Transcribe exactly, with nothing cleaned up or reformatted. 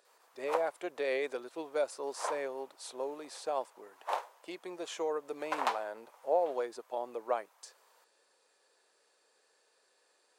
Day after day the little vessel sailed slowly southward, keeping the shore of the mainland always upon the right.